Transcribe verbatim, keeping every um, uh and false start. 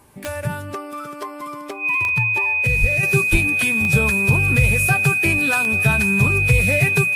Ehe dukin Kim Jong Un mehe satutin lang kanun.